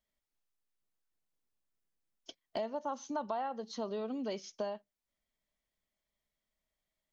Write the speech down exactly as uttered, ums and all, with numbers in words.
Evet, aslında bayağıdır çalıyorum da işte